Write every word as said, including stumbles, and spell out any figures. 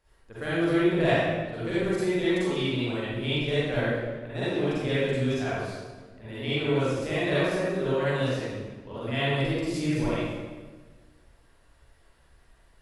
The friend was going to bed, so Vic was sitting there till evening when it began to get dark, and then they went together to his house. And the neighbor was to stand outside the door and listen, while the man went in to see his wife.